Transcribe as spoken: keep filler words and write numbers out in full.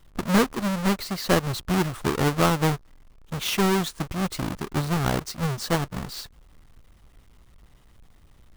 But note that he makes his sadness beautiful, or rather, he shows the beauty that resides in sadness.